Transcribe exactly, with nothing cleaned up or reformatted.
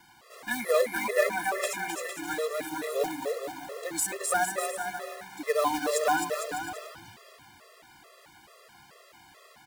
There you go. Did you see the sign to get all this done?